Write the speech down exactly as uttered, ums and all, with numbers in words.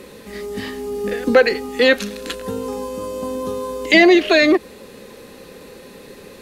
But if anything